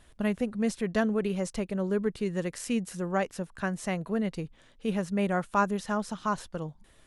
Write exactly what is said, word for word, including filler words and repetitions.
But I think Mister Dunwoody has taken a liberty that exceeds the rights of consanguinity. He has made our father's house a hospital.